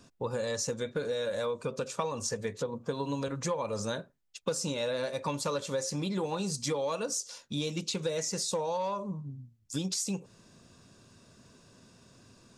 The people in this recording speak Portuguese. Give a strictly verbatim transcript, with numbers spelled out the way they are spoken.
Porra, é, você vê, pe- é, é o que eu tô te falando, você vê pelo, pelo número de horas, né? Tipo assim, é, é como se ela tivesse milhões de horas e ele tivesse só vinte e cinco.